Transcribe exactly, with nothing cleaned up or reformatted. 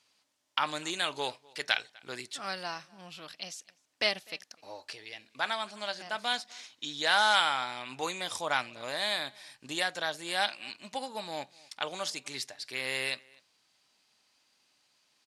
Amandine Algo, ¿qué tal? Lo he dicho. Hola, bonjour. Es perfecto. Oh, qué bien. Van avanzando las perfecto. etapas y ya voy mejorando, ¿eh? Día tras día. Un poco como algunos ciclistas que